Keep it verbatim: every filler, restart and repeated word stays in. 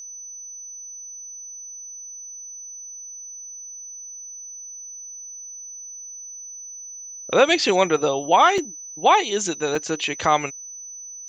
That makes me wonder though, why why is it that it's such a common